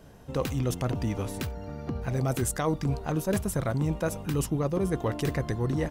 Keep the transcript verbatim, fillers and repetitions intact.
y los partidos. Además de scouting, al usar estas herramientas, los jugadores de cualquier categoría